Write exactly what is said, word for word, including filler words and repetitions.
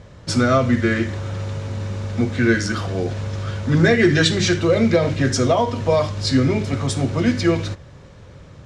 צנעה בידי מוקירי זכרו. מנגד, יש מי שטוען גם כי אצל לאוטרבאך ציונות וקוסמופוליטיות